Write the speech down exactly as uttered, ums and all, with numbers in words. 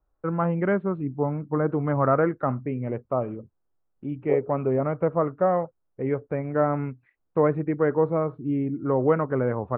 más ingresos y pon, ponle tú, mejorar el Campín, el estadio. Y que cuando ya no esté Falcao, ellos tengan todo ese tipo de cosas y lo bueno que le dejó